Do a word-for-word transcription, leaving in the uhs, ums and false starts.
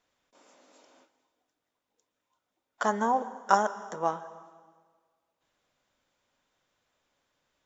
канал а два